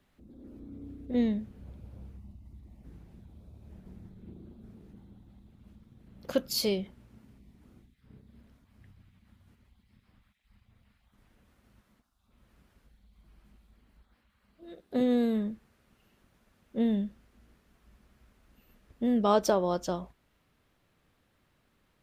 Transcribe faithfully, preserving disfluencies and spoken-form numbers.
음. 그치. 음, 음, 음, 맞아, 맞아.